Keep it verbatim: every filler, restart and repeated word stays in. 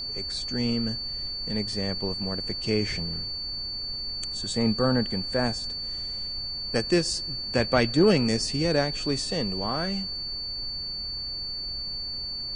extreme, an example of mortification. So Saint Bernard confessed that this, that by doing this he had actually sinned. Why?